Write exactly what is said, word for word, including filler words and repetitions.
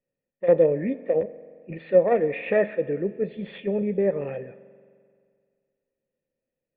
Pendant huit ans, il sera le chef de l'opposition libérale.